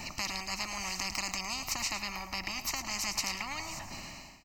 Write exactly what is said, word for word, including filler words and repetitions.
Pe rând avem unul de grădiniță și avem o bebiță de zece luni.